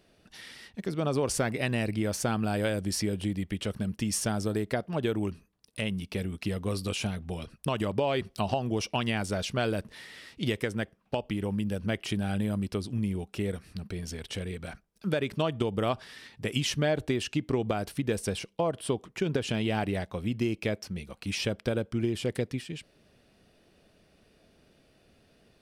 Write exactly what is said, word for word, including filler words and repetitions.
Eközben az ország energiaszámlája elviszi a gé dé pé csak nem tíz százalékát, magyarul ennyi kerül ki a gazdaságból. Nagy a baj, a hangos anyázás mellett igyekeznek papíron mindent megcsinálni, amit az Unió kér a pénzért cserébe. Verik nagy dobra, de ismert és kipróbált fideszes arcok csöndesen járják a vidéket, még a kisebb településeket is, és